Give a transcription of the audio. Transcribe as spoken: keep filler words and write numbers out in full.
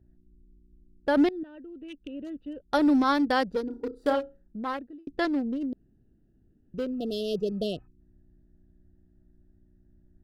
तमिलनाडु ते केरल च हनुमान दा जनम उत्सव मार्गली धनु म्हीने दिन मनाया जंदा ऐ।